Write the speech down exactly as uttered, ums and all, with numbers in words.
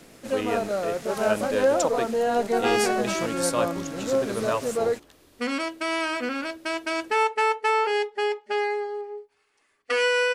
We, um, it, and uh, the topic is missionary disciples, which is a bit of a mouthful.